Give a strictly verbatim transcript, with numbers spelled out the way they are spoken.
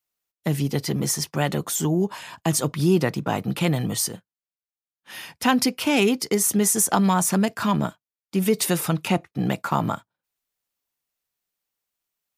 erwiderte Misses Braddock so, als ob jeder die beiden kennen müsse. »Tante Kate ist Misses Amasa Maccomer, die Witwe von Captain Maccomer.«